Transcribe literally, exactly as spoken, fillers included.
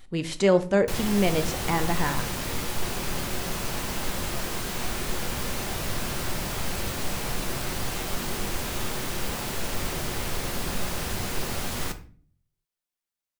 We've still thirteen minutes and a half.